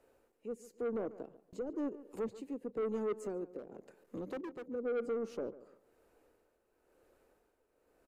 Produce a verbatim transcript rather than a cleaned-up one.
jest wspólnota. Dziady właściwie wypełniały cały teatr. No to był pewnego rodzaju szok.